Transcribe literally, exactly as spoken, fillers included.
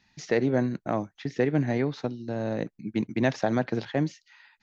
تشيلسي تقريبا اه تشيلسي تقريبا هيوصل، آه، بي- بينافس على المركز الخامس.